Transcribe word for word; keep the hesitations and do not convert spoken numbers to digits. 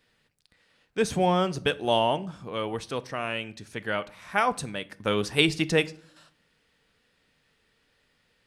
This one's a bit long. Uh, we're still trying to figure out how to make those hasty takes.